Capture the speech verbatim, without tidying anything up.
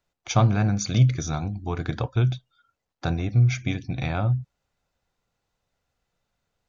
John Lennons Leadgesang wurde gedoppelt, daneben spielten er